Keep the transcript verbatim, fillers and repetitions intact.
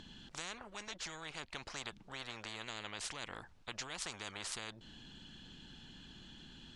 Then, when the jury had completed reading the anonymous letter, addressing them he said,